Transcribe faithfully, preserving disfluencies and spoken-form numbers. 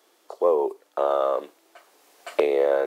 quote, um, and